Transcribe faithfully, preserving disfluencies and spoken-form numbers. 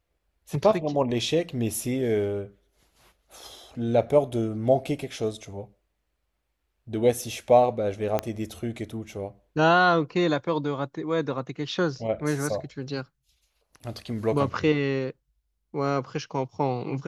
C'est Le pas truc, vraiment de l'échec, mais c'est euh, la peur de manquer quelque chose, tu vois. De ouais, si je pars, bah, je vais rater des trucs et tout, tu vois. ah, ok, la peur de rater, ouais, de rater quelque chose. Ouais, Ouais, c'est je vois ce ça. que tu veux dire. Un truc qui me bloque Bon, un peu. après, ouais, après, je comprends.